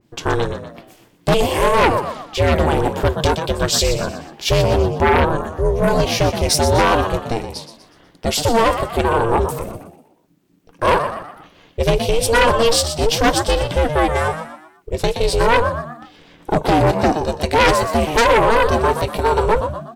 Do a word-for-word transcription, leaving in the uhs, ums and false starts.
Time. They have Jared Wayne, a productive receiver, Jalen Brown, who really showcased a lot of good things. They're still working on him on the field. Oh, you think he's not at least interested in him right now? You think he's not? Okay, with the, the, the guys that they have around him, I think can on the move.